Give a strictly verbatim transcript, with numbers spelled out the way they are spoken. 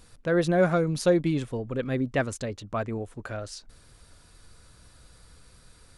There is no home so beautiful but it may be devastated by the awful curse.